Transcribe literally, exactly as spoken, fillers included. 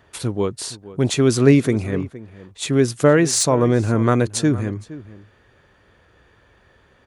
Afterwards, when she was leaving him, she was very solemn in her manner to him.